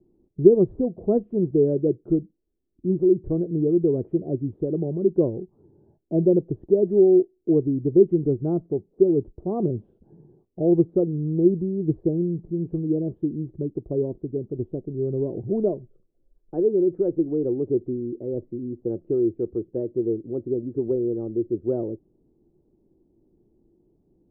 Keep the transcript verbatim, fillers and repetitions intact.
there are still questions there that could easily turn it in the other direction, as you said a moment ago. And then if the schedule or the division does not fulfill its promise, all of a sudden maybe the same teams from the N F C East make the playoffs again for the second year in a row. Who knows? I think an interesting way to look at the A F C East, and I'm curious your perspective, and once again, you can weigh in on this as well. It's